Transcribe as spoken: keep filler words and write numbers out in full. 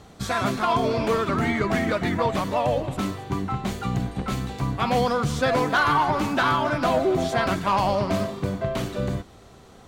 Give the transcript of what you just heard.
San Antone, where the Rio Rio de Rosa blows. I'm gonna settle down, down in old San Antone.